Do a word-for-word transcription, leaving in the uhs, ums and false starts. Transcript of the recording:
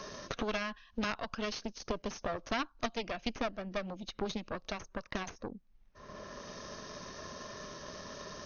która ma określić stopy stolca. O tej grafice będę mówić później podczas podcastu.